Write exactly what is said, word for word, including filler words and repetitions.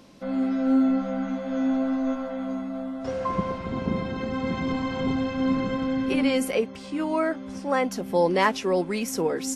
It is a pure, plentiful natural resource